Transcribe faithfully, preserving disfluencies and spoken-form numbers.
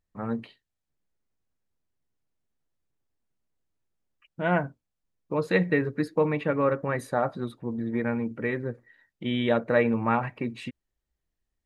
Ah, que- ah, com certeza, principalmente agora com as SAFs, os clubes virando empresa e atraindo marketing.